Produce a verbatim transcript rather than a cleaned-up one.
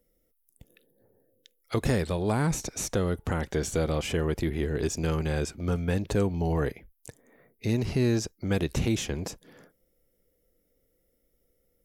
Okay, the last Stoic practice that I'll share with you here is known as memento mori. In his meditations,